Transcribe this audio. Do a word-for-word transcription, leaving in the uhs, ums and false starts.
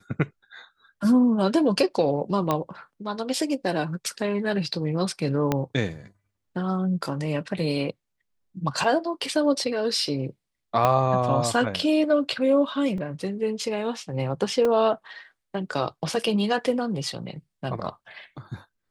うん、でも結構、まあまあ、まあ飲みすぎたら二日酔いになる人もいますけど、ええ。なんかね、やっぱり、まあ体の大きさも違うし、やっぱおああ、はい。酒の許容範囲が全然違いましたね。私は、なんかお酒苦手なんですよね。なあら。んか、